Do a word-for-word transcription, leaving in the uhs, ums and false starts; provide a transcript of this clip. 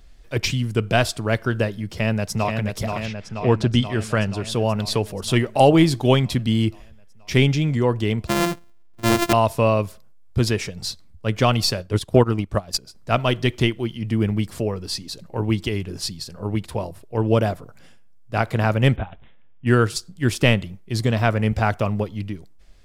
achieve the best record that you can that's not going to cash, or to beat your friends, or so on and so forth. So you're always going to be changing your game plan off of positions. Like Johnny said, there's quarterly prizes. That might dictate what you do in week four of the season, or week eight of the season, or week twelve, or whatever. That can have an impact. Your, your standing is going to have an impact on what you do.